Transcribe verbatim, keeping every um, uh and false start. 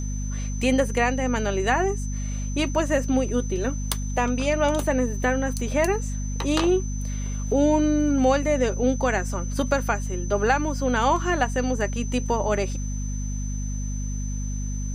tiendas grandes de manualidades. Y pues es muy útil, ¿no? También vamos a necesitar unas tijeras y un molde de un corazón. Súper fácil. Doblamos una hoja, la hacemos aquí tipo orejita.